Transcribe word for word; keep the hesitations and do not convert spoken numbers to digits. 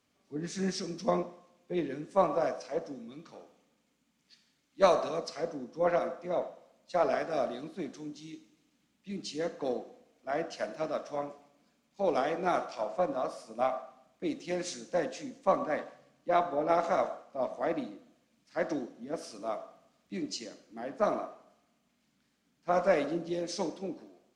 浑身生疮，被人放在财主门口，要得财主桌上掉下来的零碎充饥，并且狗来舔他的疮。后来那讨饭的死了，被天使带去放在亚伯拉罕的怀里，财主也死了，并且埋葬了。他在阴间受痛苦，